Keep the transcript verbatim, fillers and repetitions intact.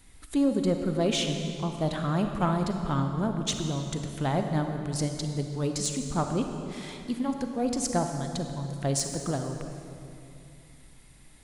Feel the deprivation of that high pride and power which belonged to the flag now representing the greatest republic, if not the greatest government upon the face of the globe.